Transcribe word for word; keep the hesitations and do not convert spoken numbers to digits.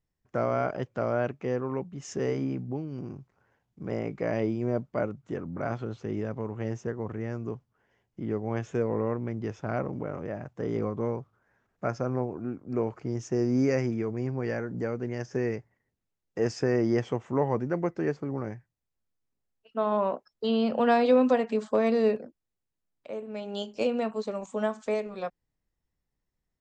Estaba, estaba de arquero, lo pisé y ¡boom! Me caí, me partí el brazo enseguida por urgencia corriendo. Y yo con ese dolor me enyesaron. Bueno, ya hasta ahí llegó todo. Pasan lo- los quince días y yo mismo ya, ya no tenía ese, ese yeso flojo. ¿A ti te han puesto yeso alguna vez? No, y una vez yo me partí fue el, el meñique y me pusieron fue una férula.